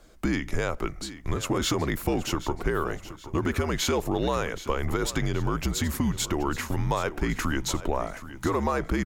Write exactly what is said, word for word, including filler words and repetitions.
Big happens, and that's why so many folks are preparing. They're becoming self-reliant by investing in emergency food storage from My Patriot Supply. Go to my patriot